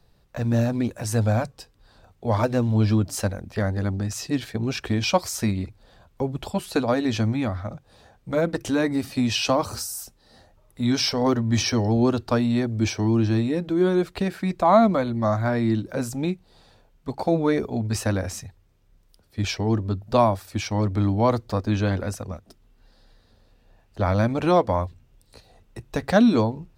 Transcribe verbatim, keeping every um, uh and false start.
أمام الأزمات وعدم وجود سند. يعني لما يصير في مشكلة شخصية أو بتخص العائلة جميعها ما بتلاقي في شخص يشعر بشعور طيب بشعور جيد ويعرف كيف يتعامل مع هاي الأزمة بقوة وبسلاسة. في شعور بالضعف، في شعور بالورطة تجاه الأزمات. العلامة الرابعة، التكلم